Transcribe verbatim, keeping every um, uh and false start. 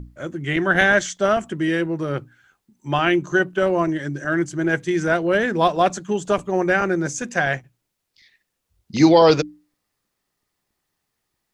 at the Gamer Hash stuff to be able to mine crypto on your and earning some N F Ts that way. Lot, lots of cool stuff going down in the city. You are the